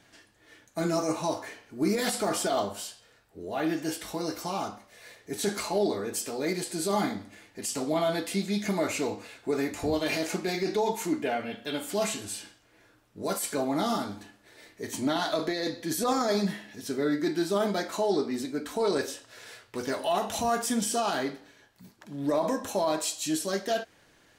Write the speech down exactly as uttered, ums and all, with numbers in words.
Another hook. We ask ourselves, why did this toilet clog? It's a Kohler. It's the latest design. It's the one on a T V commercial where they pour the half a bag of dog food down it and it flushes. What's going on? It's not a bad design. It's a very good design by Kohler. These are good toilets. But there are parts inside, rubber parts just like that.